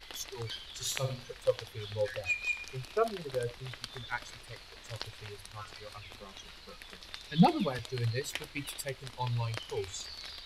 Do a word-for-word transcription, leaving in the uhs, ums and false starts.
school to study cryptography in more depth. In some universities, you can actually take cryptography as part of your undergraduate curriculum. Another way of doing this would be to take an online course.